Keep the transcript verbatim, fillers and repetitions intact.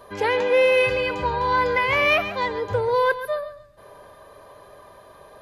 真理里抹泪很独自。